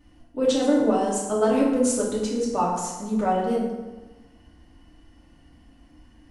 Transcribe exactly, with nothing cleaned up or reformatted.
Whichever it was, a letter had been slipped into his box, and he brought it in.